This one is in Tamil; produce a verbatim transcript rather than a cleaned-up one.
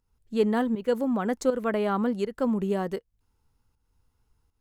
என்னால் மிகவும் மனச்சோர்வடையாமல் இருக்க முடியாது